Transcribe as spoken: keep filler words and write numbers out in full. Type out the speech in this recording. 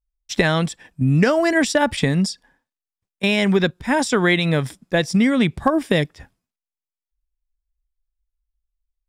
touchdowns, no interceptions, and with a passer rating of that's nearly perfect.